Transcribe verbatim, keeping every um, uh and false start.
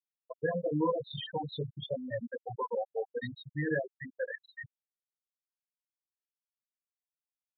Brand allora si sciolse ufficialmente poco dopo per inseguire altri interessi.